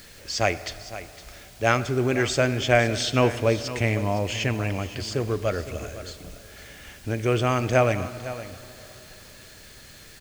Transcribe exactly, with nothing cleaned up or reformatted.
sight. Down through the winter sunshine, snowflakes came all shimmering like the silver butterflies. And it goes on telling,